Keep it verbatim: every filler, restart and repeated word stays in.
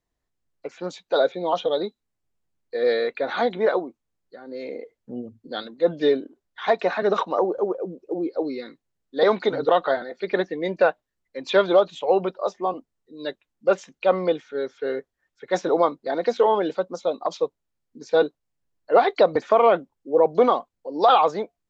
ألفين وستة ل ألفين وعشرة دي آه، كان حاجه كبيره قوي يعني. مم. يعني بجد حاجه كان حاجه ضخمه قوي قوي قوي قوي قوي يعني، لا يمكن مم. ادراكها. يعني فكره ان انت انت شايف دلوقتي صعوبه اصلا انك بس تكمل في في في كاس الامم. يعني كاس الامم اللي فات مثلا ابسط مثال، الواحد كان بيتفرج وربنا والله العظيم